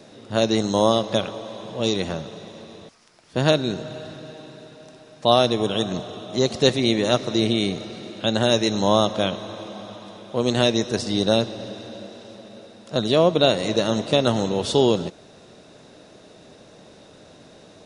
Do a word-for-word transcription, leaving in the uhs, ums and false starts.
هذه المواقع وغيرها. فهل طالب العلم يكتفي بأخذه عن هذه المواقع ومن هذه التسجيلات؟ الجواب لا، إذا أمكنه الوصول